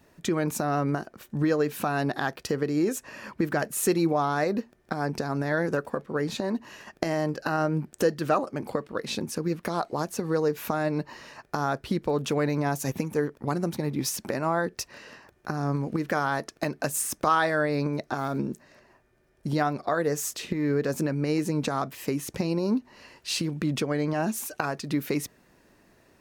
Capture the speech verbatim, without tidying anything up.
doing some really fun activities. We've got Citywide uh, down there, their corporation, and um, the Development Corporation. So we've got lots of really fun uh, people joining us. I think they're one of them's going to do spin art. Um, we've got an aspiring um, young artist who does an amazing job face painting. She'll be joining us uh, to do face